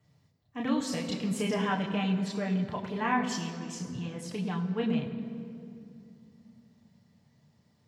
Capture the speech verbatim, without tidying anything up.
and also to consider how the game has grown in popularity in recent years for young women.